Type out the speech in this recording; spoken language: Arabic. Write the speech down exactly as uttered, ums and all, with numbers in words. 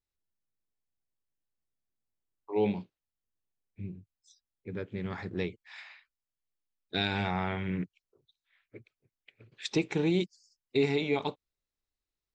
روما. مم. كده اتنين واحد ليا. آم، افتكري ايه هي